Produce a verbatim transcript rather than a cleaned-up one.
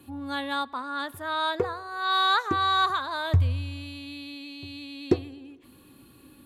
ngara pa